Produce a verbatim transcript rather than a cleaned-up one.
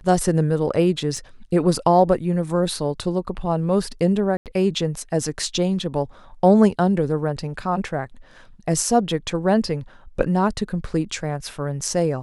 Thus, in the Middle Ages, it was all but universal to look upon most indirect agents as exchangeable only under the renting contract, as subject to renting but not to complete transfer and sale.